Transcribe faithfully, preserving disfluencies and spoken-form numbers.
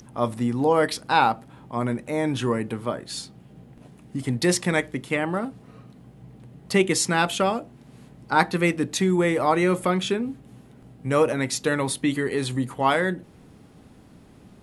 of the Lorex app on an Android device. You can disconnect the camera, take a snapshot, activate the two-way audio function. Note an external speaker is required.